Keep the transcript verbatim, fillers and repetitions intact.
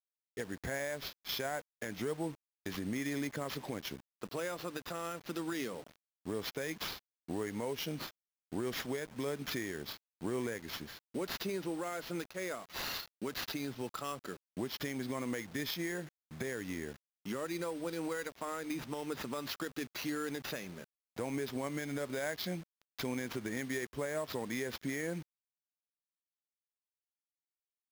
Every pass, shot, and dribble is immediately consequential. The playoffs are the time for the real. Real stakes, real emotions, real sweat, blood, and tears, real legacies. Which teams will rise from the chaos? Which teams will conquer? Which team is going to make this year their year? You already know when and where to find these moments of unscripted, pure entertainment. Don't miss one minute of the action. Tune into the N B A playoffs on E S P N